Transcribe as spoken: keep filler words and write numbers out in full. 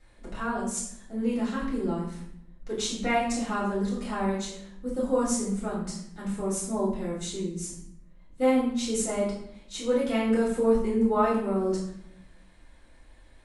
the palace and lead a happy life, but she begged to have a little carriage with a horse in front and for a small pair of shoes. Then, she said, she would again go forth in the wide world